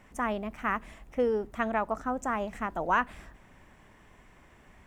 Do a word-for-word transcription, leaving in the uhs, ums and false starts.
ใจนะคะคือทางเราก็เข้าใจค่ะแต่ว่า